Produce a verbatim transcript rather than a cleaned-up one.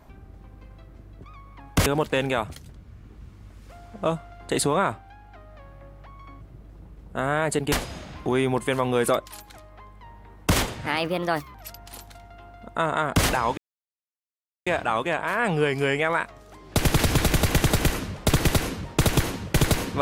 Có một tên kìa. Ơ, chạy xuống à? À, trên kia. Ui, một viên vào người rồi. Hai viên rồi. À, à, đảo kìa, đảo kìa. À, người, người anh em ạ.